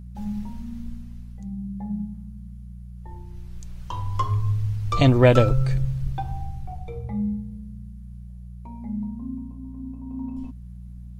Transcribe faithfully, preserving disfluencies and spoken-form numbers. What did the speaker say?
and red oak.